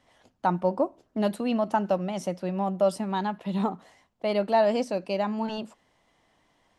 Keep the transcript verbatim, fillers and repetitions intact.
Tampoco, no estuvimos tantos meses, estuvimos dos semanas, pero, pero claro, es eso, que era muy